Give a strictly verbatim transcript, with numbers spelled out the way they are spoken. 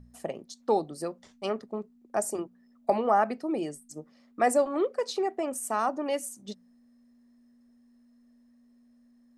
frente, todos, eu tento, com, assim, como um hábito mesmo. Mas eu nunca tinha pensado nesse...